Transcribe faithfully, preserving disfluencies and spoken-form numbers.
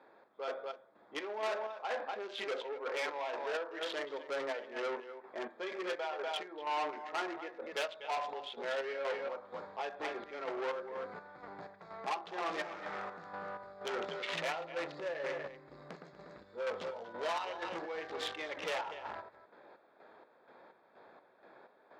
But, but you know what? I push you to overanalyze every single thing I do, and thinking about it too long and trying to get the best possible scenario of what, what I think is going to work. I'm telling you, there's, as they say, there's a lot of different ways to skin a cat.